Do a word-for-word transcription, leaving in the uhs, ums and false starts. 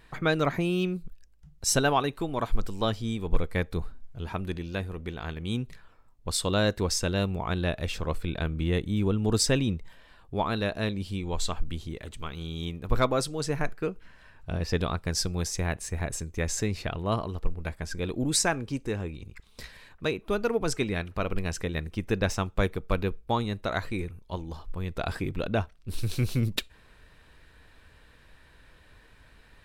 Bismillahirrahmanirrahim. Assalamualaikum warahmatullahi wabarakatuh. Alhamdulillahirabbil alamin. Wassalatu wassalamu ala asyrafil anbiya'i wal mursalin wa ala alihi wa sahbihi ajma'in. Apa khabar semua, sihat ke? Uh, saya doakan semua sihat-sihat sentiasa, insya-Allah. Allah permudahkan segala urusan kita hari ini. Baik, tuan-tuan dan puan sekalian, para pendengar sekalian, kita dah sampai kepada poin yang terakhir. Allah, poin yang terakhir pula dah.